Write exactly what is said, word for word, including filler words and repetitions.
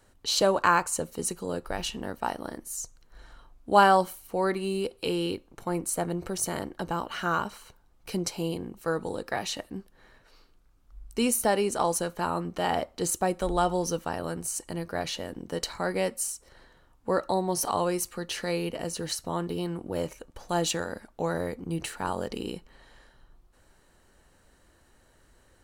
show acts of physical aggression or violence, while forty-eight point seven percent, about half, contain verbal aggression. These studies also found that despite the levels of violence and aggression, the targets were almost always portrayed as responding with pleasure or neutrality.